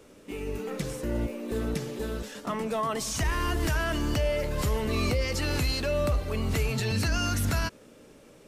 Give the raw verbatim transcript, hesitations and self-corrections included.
I'm gonna shine on the edge of it all when danger looks my